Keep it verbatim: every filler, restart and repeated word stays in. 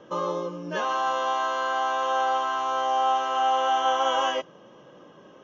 all night.